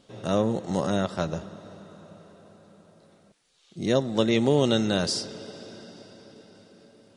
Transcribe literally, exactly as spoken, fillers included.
أو مؤاخذة. يظلمون الناس